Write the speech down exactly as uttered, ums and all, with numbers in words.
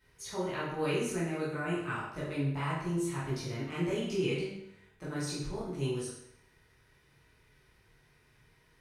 told our boys when they were growing up that when bad things happened to them, and they did, the most important thing was